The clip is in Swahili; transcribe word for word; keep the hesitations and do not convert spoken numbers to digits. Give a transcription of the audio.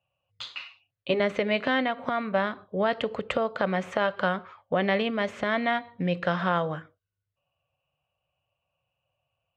Inasemekana kwamba watu kutoka Masaka wanalima sana mikahawa.